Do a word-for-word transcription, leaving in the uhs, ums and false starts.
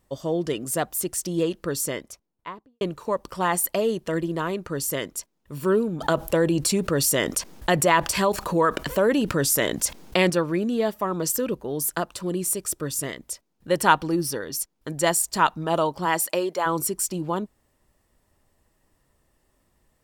Holdings up sixty-eight percent. Appian Corp Class A thirty-nine percent. Vroom up thirty-two percent. Adapt Health Corp thirty percent. And Aurinia Pharmaceuticals up twenty-six percent. The top losers: Desktop Metal Class A down sixty-one percent.